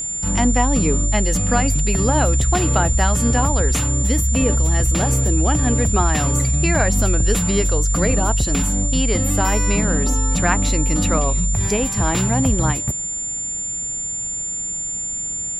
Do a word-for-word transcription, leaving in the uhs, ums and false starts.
and value and is priced below twenty-five thousand dollars. This vehicle has less than one hundred miles. Here are some of this vehicle's great options: heated side mirrors, traction control, daytime running lights,